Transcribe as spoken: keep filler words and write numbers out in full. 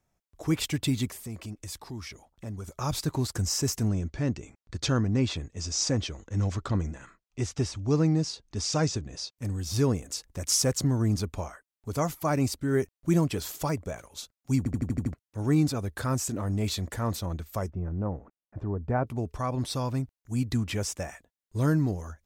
Quick strategic thinking is crucial, and with obstacles consistently impending, determination is essential in overcoming them. It's this willingness, decisiveness, and resilience that sets Marines apart. With our fighting spirit, we don't just fight battles. We Marines are the constant our nation counts on to fight the unknown. And through adaptable problem solving, we do just that. Learn more